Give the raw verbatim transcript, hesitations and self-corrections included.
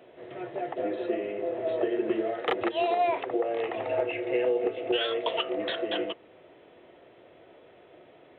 You see state-of-the-art digital display, touch panel display. You see